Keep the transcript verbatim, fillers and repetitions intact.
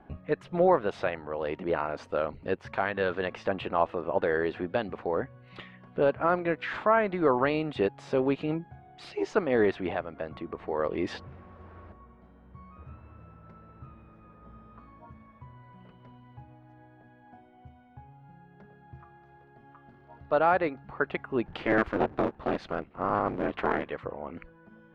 It's more of the same, really, to be honest, though. It's kind of an extension off of other areas we've been before. But I'm going to try to arrange it so we can see some areas we haven't been to before, at least. But I didn't particularly care for the boat placement. Uh, I'm going to try a different one.